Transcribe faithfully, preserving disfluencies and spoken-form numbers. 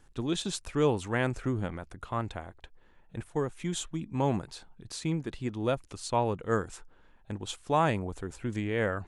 Delicious thrills ran through him at the contact, and for a few sweet moments it seemed that he had left the solid earth and was flying with her through the air.